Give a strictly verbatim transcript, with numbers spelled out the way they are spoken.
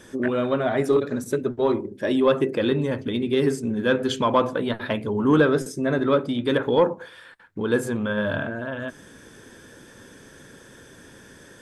و- وانا عايز اقول لك انا ستاند باي في اي وقت تكلمني هتلاقيني جاهز ندردش مع بعض في اي حاجه، ولولا بس ان انا دلوقتي جالي حوار ولازم آه،